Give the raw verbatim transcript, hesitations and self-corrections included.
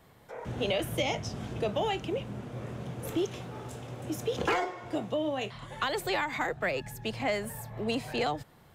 You know, sit. Good boy. Come here. Speak. You speak. Good boy. Honestly, our heart breaks because we feel